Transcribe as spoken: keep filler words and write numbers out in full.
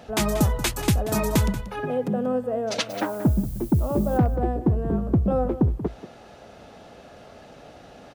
Calawa, calawa, esto no se va a acabar. Vamos para la playa, tenemos flor.